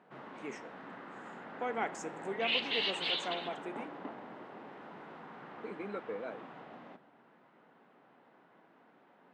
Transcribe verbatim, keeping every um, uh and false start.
piacevole. Poi Max, vogliamo dire cosa facciamo martedì? Dillo te, dai.